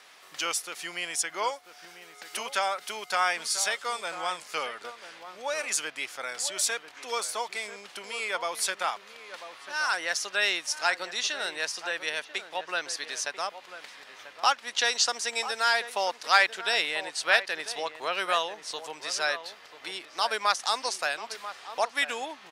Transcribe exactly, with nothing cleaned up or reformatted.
just a few minutes ago, two, two times second and one third. Where is the difference? You said was talking to me about setup. Ah, yesterday it's dry condition, and yesterday we have big problems with the setup. But we changed something in the night for dry today, and it's wet and it's worked very well. So from this side, we now we must understand what we do,